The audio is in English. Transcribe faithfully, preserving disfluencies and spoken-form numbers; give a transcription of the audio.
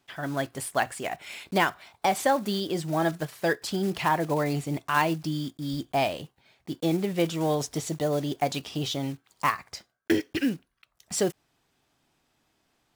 term like dyslexia. Now, S L D is one of the thirteen categories in I D E A, the Individuals Disability Education Act. So